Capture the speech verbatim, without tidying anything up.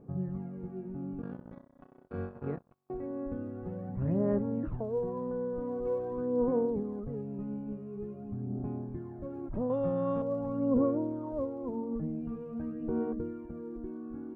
Yeah. And holy, holy,